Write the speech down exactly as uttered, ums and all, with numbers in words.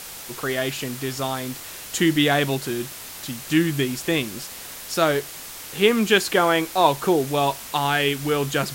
creation designed to be able to, to do these things. So him just going, oh cool, well I will just